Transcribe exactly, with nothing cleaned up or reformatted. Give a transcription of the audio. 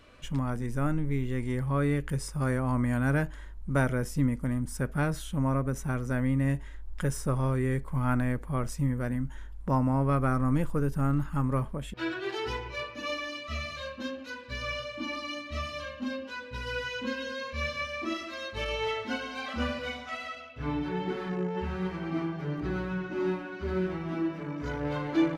شما عزیزان ویژگی های قصه های عامیانه را بررسی می کنیم. سپس شما را به سرزمین قصه های کهن پارسی می بریم. با ما و برنامه خودتان همراه باشید.